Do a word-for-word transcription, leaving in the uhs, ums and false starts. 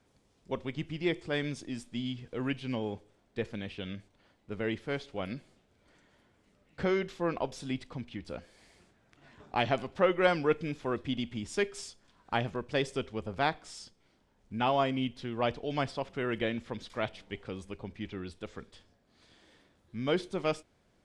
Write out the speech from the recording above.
What Wikipedia claims is the original definition, the very first one. Code for an obsolete computer. I have a program written for a P D P six. I have replaced it with a VAX. Now I need to write all my software again from scratch because the computer is different. Most of us